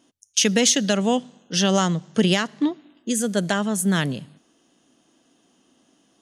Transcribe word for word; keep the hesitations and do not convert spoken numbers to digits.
че беше дърво желано приятно и за да дава знание.